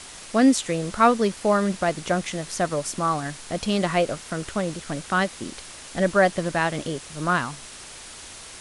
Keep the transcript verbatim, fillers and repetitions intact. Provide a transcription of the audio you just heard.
One stream, probably formed by the junction of several smaller, attained a height of from twenty to twenty-five feet, and a breadth of about an eighth of a mile.